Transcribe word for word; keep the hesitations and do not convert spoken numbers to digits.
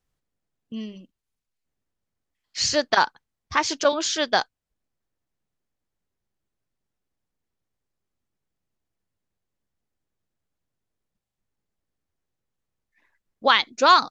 嗯，是的，它是中式的。碗状。